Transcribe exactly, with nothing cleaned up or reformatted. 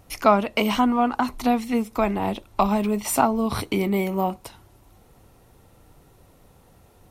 Pwyllgor eu hanfon adref ddydd Gwener oherwydd salwch un aelod.